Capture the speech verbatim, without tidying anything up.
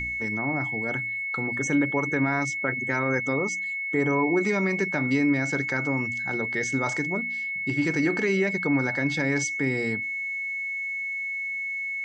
¿no? A jugar, como que es el deporte más practicado de todos, pero últimamente también me he acercado a lo que es el básquetbol y fíjate, yo creía que como la cancha es, eh,